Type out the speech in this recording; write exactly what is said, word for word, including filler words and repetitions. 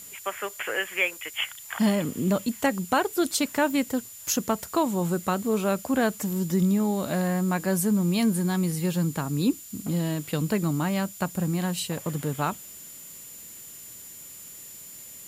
sposób zwieńczyć. No i tak bardzo ciekawie to przypadkowo wypadło, że akurat w dniu magazynu Między nami zwierzętami, piątego maja, ta premiera się odbywa.